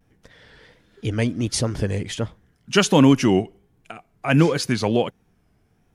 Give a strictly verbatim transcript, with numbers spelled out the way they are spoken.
He might need something extra. Just on Ojo, I noticed there's a lot of